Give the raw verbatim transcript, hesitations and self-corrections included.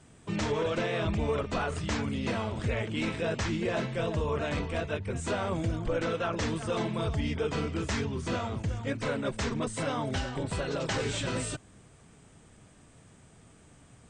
Amor é amor, paz e união, reggae irradia calor em cada canção, para dar luz a uma vida de desilusão. Entra na formação com Celebrations.